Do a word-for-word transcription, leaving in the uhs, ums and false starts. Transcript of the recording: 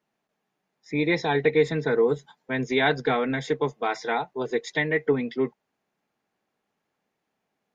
Serious altercations arose when Ziyad's governorship of Basra was extended to include Kufa.